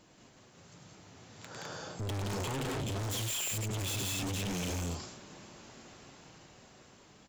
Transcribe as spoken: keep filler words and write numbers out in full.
только двадцать четвёртое сентября